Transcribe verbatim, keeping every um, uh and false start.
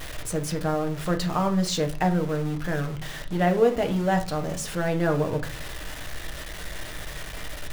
said Sir Gawain, for to all mischief ever were ye prone. Yet I would that ye left all this, for I know what will